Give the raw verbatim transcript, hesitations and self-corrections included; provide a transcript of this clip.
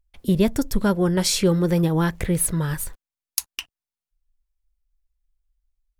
iria tũtugagwo nacio mũthenya wa Christmas.